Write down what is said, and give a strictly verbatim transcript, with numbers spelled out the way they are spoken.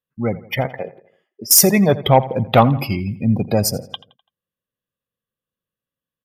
red jacket, is sitting atop a donkey in the desert.